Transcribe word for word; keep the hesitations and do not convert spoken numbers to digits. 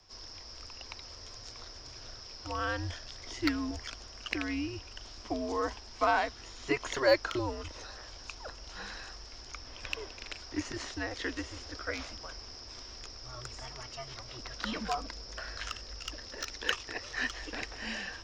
One, two, three, four, five, six raccoons. This is Snatcher. This is the crazy one. Well, you better watch out you don't get cookie.